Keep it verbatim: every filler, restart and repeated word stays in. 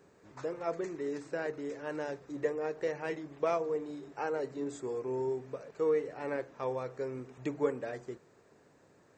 don abin da ya sa dai ana idan aka yi hari ba wani ana jin tsoro kawai ana hawa kan duk wanda ake